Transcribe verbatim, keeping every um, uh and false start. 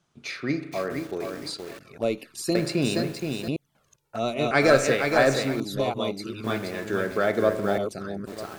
treat our employees like same team. Same team. Uh, and I gotta say, I, gotta I absolutely say, love my team, my manager. I brag about them all the time.